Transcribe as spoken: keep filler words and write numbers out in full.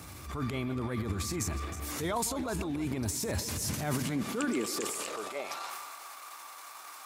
per game in the regular season. They also led the league in assists, averaging thirty assists per game.